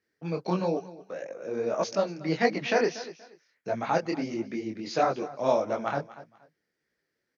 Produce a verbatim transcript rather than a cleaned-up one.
هم يكونوا آآ أصلًا بيهاجم شرس، لمّا حد بي بي بيساعده آه، لمّا حد